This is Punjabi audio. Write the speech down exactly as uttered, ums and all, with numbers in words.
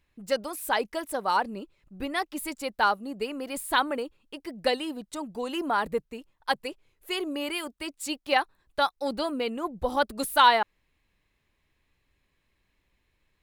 ਜਦੋਂ ਸਾਈਕਲ ਸਵਾਰ ਨੇ ਬਿਨਾਂ ਕਿਸੇ ਚੇਤਾਵਨੀ ਦੇ ਮੇਰੇ ਸਾਹਮਣੇ ਇੱਕ ਗਲੀ ਵਿੱਚੋਂ ਗੋਲੀ ਮਾਰ ਦਿੱਤੀ ਅਤੇ ਫਿਰ ਮੇਰੇ ਉੱਤੇ ਚੀਕੀਆ ਤਾਂ ਉਦੋਂ ਮੈਨੂੰ ਬਹੁਤ ਗੁੱਸਾ ਆਇਆ।